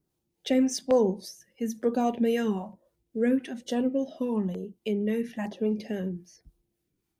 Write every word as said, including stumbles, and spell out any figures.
James Wolfe, his brigade major, wrote of General Hawley in no flattering terms.